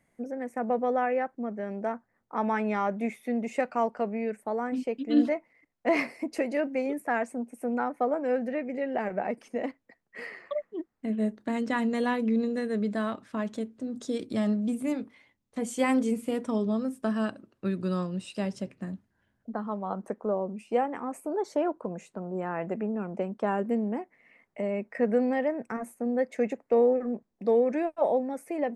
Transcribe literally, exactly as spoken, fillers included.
Mesela babalar yapmadığında aman ya düşsün düşe kalka büyür falan şeklinde çocuğu beyin sarsıntısından falan öldürebilirler belki de. Evet, bence anneler gününde de bir daha fark ettim ki yani bizim taşıyan cinsiyet olmamız daha uygun olmuş gerçekten. Daha mantıklı olmuş. Yani aslında şey okumuştum bir yerde, bilmiyorum denk geldin mi? Ee, kadınların aslında çocuk doğur, doğuruyor olmasıyla